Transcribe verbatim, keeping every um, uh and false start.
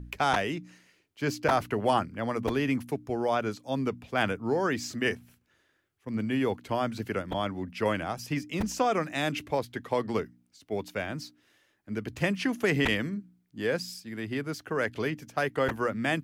K, just after one. Now, one of the leading football writers on the planet, Rory Smith, from the New York Times, if you don't mind, will join us. His insight on Ange Postecoglou, sports fans, and the potential for him, yes, you're going to hear this correctly, to take over at Man